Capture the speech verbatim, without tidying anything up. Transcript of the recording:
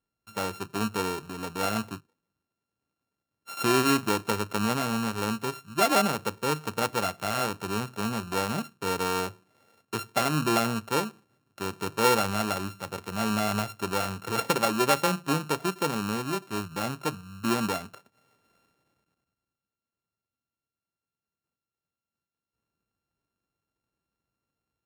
hasta ese punto de, de los Blancs. Sí, yo te recomiendo unos lentes. Ya bueno, te puedes tocar por acá o te vienes con unos buenos, pero es tan blanco que te puede dañar la vista porque no hay nada más que blanco. La verdad, llegas a un punto justo en el medio que es blanco, bien blanco.